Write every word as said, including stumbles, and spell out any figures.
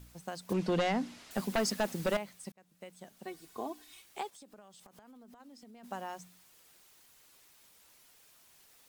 καταστάσεις κουλτουρέ. Έχω πάει σε κάτι Μπρέχτ, σε κάτι τέτοια τραγικό. Έτυχε πρόσφατα να με πάνε σε μια παράσταση